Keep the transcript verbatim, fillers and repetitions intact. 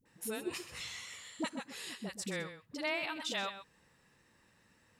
That's true. Today on the show...